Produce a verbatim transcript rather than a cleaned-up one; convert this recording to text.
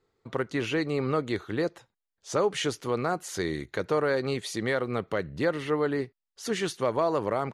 На протяжении многих лет сообщество наций, которое они всемерно поддерживали, существовало в рамках